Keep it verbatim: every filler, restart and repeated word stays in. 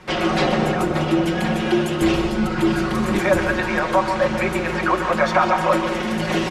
Die Pferde sind in ihren Boxen in wenigen Sekunden und der Start erfolgt.